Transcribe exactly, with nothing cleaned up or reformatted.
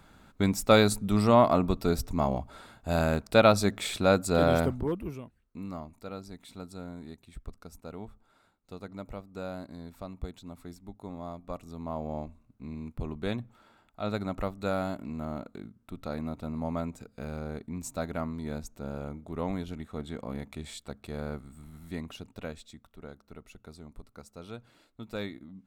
Więc to jest dużo albo to jest mało. E, teraz jak śledzę... Kiedyś to było dużo. No, teraz jak śledzę jakichś podcasterów, to tak naprawdę fanpage na Facebooku ma bardzo mało mm, polubień, ale tak naprawdę na, tutaj na ten moment e, Instagram jest e, górą, jeżeli chodzi o jakieś takie większe treści, które, które przekazują podcasterzy. Tutaj